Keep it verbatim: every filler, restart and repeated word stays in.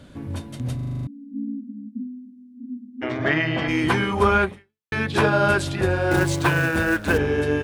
Me, you were just yesterday.